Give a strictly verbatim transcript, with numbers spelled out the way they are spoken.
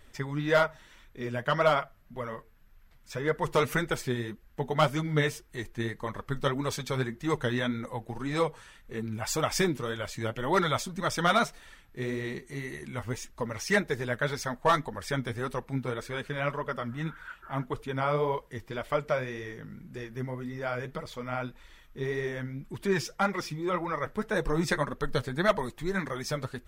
seguridad. Eh, la Cámara, bueno, se había puesto al frente hace poco más de un mes este, con respecto a algunos hechos delictivos que habían ocurrido en la zona centro de la ciudad. Pero bueno, en las últimas semanas eh, eh, los comerciantes de la calle San Juan, comerciantes de otro punto de la ciudad de General Roca, también han cuestionado este, la falta de, de, de movilidad, de personal. Eh, ¿Ustedes han recibido alguna respuesta de provincia con respecto a este tema? Porque estuvieron realizando gest-